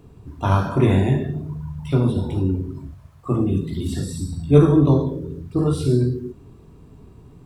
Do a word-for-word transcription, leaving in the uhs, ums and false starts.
다 불에 태워졌던 그런 일들이 있었습니다. 여러분도 들었을